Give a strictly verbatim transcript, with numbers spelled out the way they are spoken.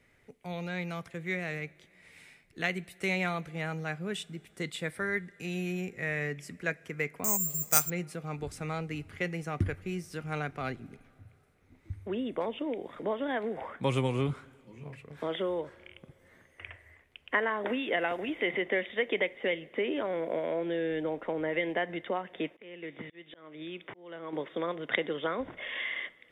On a une entrevue avec la députée Andréane Larouche, députée de Shefford et euh, du Bloc québécois. On va parler du remboursement des prêts des entreprises durant la pandémie. Oui, bonjour. Bonjour à vous. Bonjour, bonjour. Bonjour. Bonjour. Alors oui, alors oui, c'est, c'est un sujet qui est d'actualité. On, on a, donc on avait une date butoir qui était le dix-huit janvier pour le remboursement du prêt d'urgence.